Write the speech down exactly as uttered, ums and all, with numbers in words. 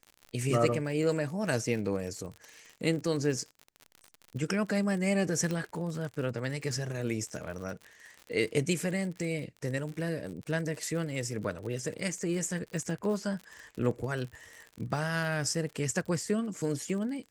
Y fíjate que Claro. me ha ido mejor haciendo eso. Entonces, yo creo que hay maneras de hacer las cosas, pero también hay que ser realista, ¿verdad? Eh, es diferente tener un plan, plan de acción y decir, bueno, voy a hacer este y esta, esta cosa, lo cual va a hacer que esta cuestión funcione